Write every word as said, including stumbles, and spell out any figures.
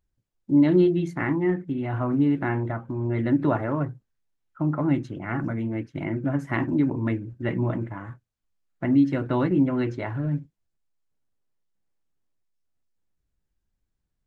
Nếu như đi sáng nhá, thì hầu như toàn gặp người lớn tuổi thôi, không có người trẻ, bởi vì người trẻ nó sáng cũng như bọn mình dậy muộn cả. Còn đi chiều tối thì nhiều người trẻ hơn.